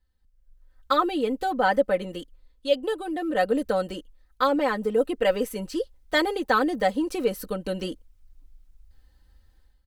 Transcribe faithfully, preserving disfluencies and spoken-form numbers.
ఆమె ఎంతో బాధపడింది. యజ్ఞగుండం రగులుతోంది. ఆమె అందులోకి ప్రవేశించి, తనని తాను దహించి వేసుకుంటుంది.